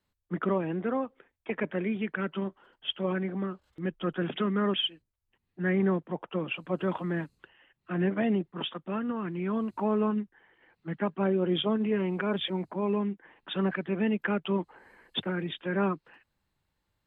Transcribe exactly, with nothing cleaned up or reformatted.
μικρό έντερο και καταλήγει κάτω στο άνοιγμα με το τελευταίο μέρος να είναι ο προκτός. Οπότε έχουμε ανεβαίνει προς τα πάνω, ανιών κόλων, μετά πάει οριζόντια εγκάρσιων κόλων, ξανακατεβαίνει κάτω στα αριστερά